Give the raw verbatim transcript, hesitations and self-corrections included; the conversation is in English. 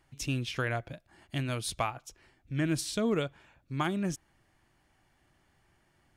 eighteen straight up in those spots. Minnesota minus